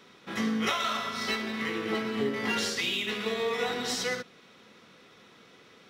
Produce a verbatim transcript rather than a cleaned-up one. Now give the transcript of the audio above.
Lost, seen it more than the circle.